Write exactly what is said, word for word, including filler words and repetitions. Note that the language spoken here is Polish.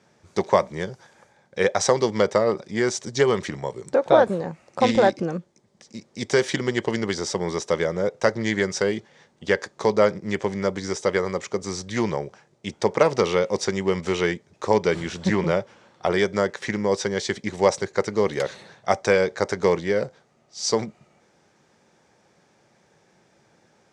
Dokładnie. A Sound of Metal jest dziełem filmowym. Dokładnie. Tak. Kompletnym. I, i, I te filmy nie powinny być ze sobą zestawiane. Tak mniej więcej jak Koda nie powinna być zestawiana na przykład z Dune'ą. I to prawda, że oceniłem wyżej Kodę niż Dune'ę, ale jednak filmy ocenia się w ich własnych kategoriach. A te kategorie są